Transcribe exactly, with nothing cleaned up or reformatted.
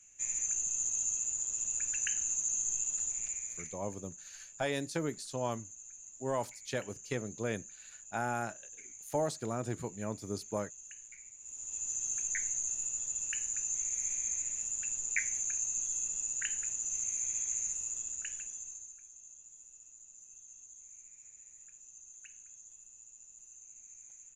For a dive with them. Hey, in two weeks' time, we're off to chat with Kevin Glenn. Uh, Forrest Galante put me onto this bloke.